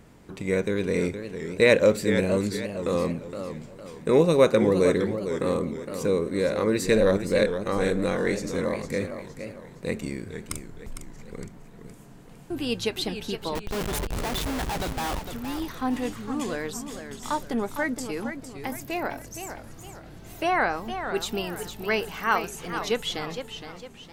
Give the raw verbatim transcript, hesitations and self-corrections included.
together. They they had ups and downs. Um, and we'll talk about that more later. Um, so yeah, I'm gonna just say that right off the bat. I am not racist at all. Okay. Thank you. Thank you. The Egyptian people were the succession of about three hundred rulers, often referred to as pharaohs. Pharaoh, which means great house in Egyptian,